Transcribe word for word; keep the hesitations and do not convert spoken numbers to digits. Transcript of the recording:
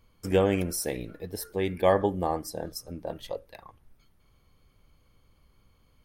It was going insane, it displayed garbled nonsense and then shut down.